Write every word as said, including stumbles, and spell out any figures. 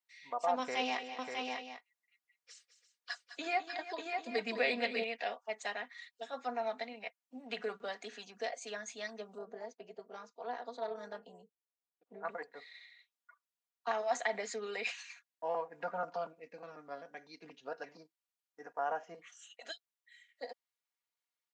Bapak Sama kayak kayak kayak iya, aku tiba-tiba inget ini tahu acara Kakak pernah nonton ini nggak? Ini di Global T V juga siang-siang jam dua belas begitu pulang sekolah aku selalu nonton ini, dulu. Apa itu? Awas Ada Sule. Oh, itu aku nonton, itu aku nonton banget lagi, itu lucu banget lagi. Itu parah sih. Itu